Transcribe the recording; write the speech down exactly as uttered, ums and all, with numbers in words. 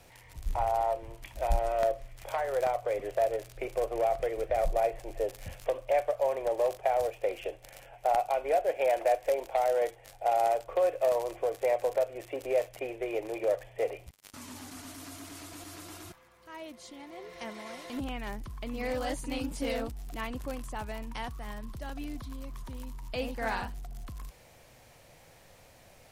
um, uh, pirate operators, that is, people who operated without licenses, from ever owning a low power station. Uh, on the other hand, that same pirate uh, could own, for example, W C B S T V in New York City. Hi, it's Shannon, Emily, and Hannah, and you're, you're listening, listening to ninety point seven F M W G X C Acra.